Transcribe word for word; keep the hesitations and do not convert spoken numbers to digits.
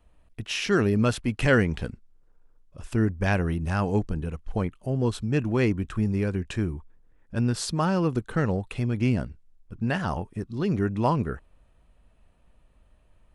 It surely must be Carrington. A third battery now opened at a point almost midway between the other two, and the smile of the colonel came again, but now it lingered longer.